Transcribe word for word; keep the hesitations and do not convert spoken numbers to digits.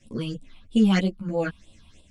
he had a more